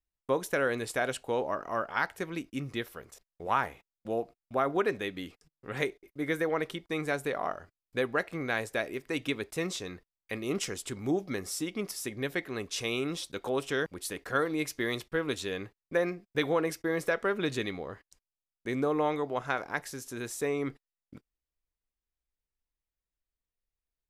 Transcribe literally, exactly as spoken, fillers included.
folks that are in the status quo are, are actively indifferent. Why? Well, why wouldn't they be, right? Because they want to keep things as they are. They recognize that if they give attention and interest to movements seeking to significantly change the culture which they currently experience privilege in, then they won't experience that privilege anymore. They no longer will have access to the same